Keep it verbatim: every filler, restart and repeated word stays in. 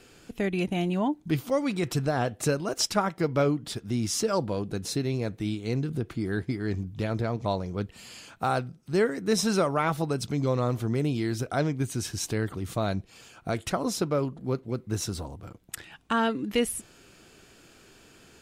thirtieth annual. Before we get to that, uh, let's talk about the sailboat that's sitting at the end of the pier here in downtown Collingwood. Uh, there, this is a raffle that's been going on for many years. I think this is hysterically fun. Uh, tell us about what, what this is all about. Um, this